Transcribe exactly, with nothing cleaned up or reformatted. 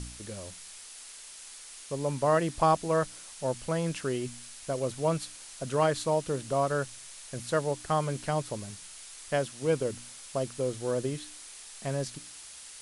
ago. The Lombardy poplar or plane tree that was once a drysalter's daughter and several common councilmen has withered like those worthies and is